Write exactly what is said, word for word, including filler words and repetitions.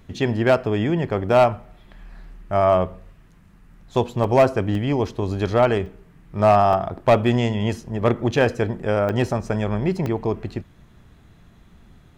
чем девятого июня, когда, собственно, власть объявила, что задержали на, по обвинению в участии в несанкционированном митинге около пяти.